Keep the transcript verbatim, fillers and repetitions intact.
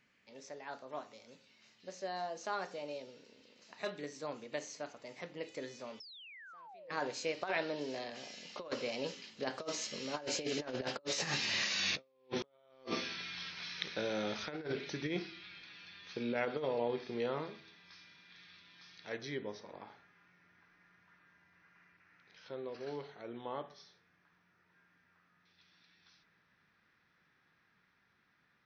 يعني مثل العاب الرعب يعني، بس صارت يعني حب للزومبي بس فقط، يعني نحب نقتل الزومبي. صار فينا هذا الشيء طبعا من كود يعني بلاك اوبس، هذا الشيء جبناه من بلاك اوبس. آه خلنا نبتدي في اللعبة وأراويكم إياها، عجيبة صراحة. خلنا نروح على المابس.